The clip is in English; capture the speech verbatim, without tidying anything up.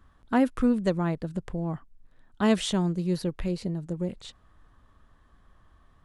I have proved the right of the poor. I have shown the usurpation of the rich.